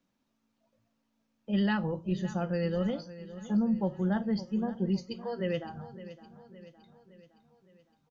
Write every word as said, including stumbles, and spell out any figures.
El lago y sus alrededores son un popular destino turístico de verano.